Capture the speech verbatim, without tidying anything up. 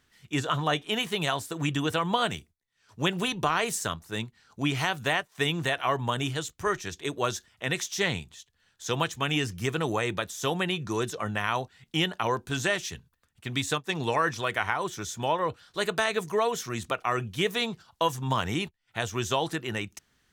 is unlike anything else that we do with our money. When we buy something, we have that thing that our money has purchased. It was an exchange. So much money is given away, but so many goods are now in our possession. It can be something large like a house or smaller like a bag of groceries, but our giving of money has resulted in a